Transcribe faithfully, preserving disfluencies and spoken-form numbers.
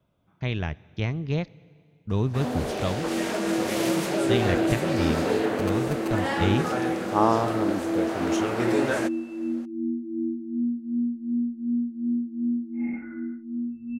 hay là chán ghét đối với cuộc sống. Đây là chánh niệm đối với tâm ý.